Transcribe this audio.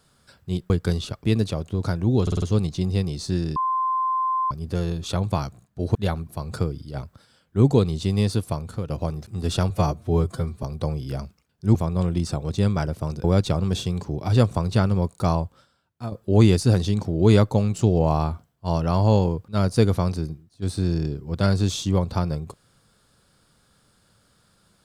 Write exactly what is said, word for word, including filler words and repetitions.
你会更小。别人的角度看，如果说你今天你是你的想法不会像房客一样，如果你今天是房客的话， 你, 你的想法不会跟房东一样。如果房东的立场，我今天买了房子，我要缴那么辛苦啊，像房价那么高啊，我也是很辛苦，我也要工作啊，哦，然后那这个房子就是我当然是希望它能够